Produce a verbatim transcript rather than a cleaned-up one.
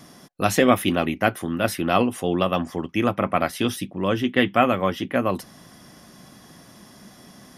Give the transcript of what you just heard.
La seva finalitat fundacional fou la d'enfortir la preparació psicològica i pedagògica dels